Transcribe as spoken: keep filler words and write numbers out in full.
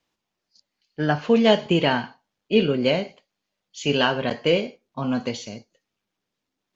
La fulla et dirà, i l'ullet, si l'arbre té o no té set.